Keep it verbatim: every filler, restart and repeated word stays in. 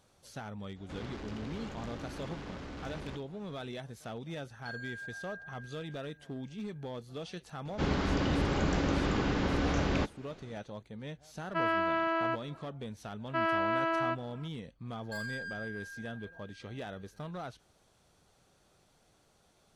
سرمایه‌گذاری عمومی آن را تصاحب کند. هدف دوم ولیعهد سعودی از حربه فساد ابزاری برای توجیه بازداشت تمام دستورات هیئت حاکمه سر باز می‌زند و با این کار بن سلمان می‌تواند تمامی موانع برای رسیدن به پادشاهی عربستان را از